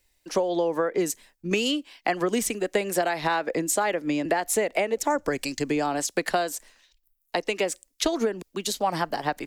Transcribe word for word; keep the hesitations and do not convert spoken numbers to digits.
control over is me and releasing the things that I have inside of me. And that's it. And it's heartbreaking, to be honest, because I think as children, we just want to have that happy